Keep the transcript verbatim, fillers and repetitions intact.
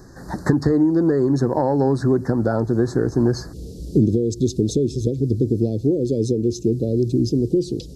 containing the names of all those who had come down to this earth in this in the various dispensations. That's what the Book of Life was, as understood by the Jews and the Christians.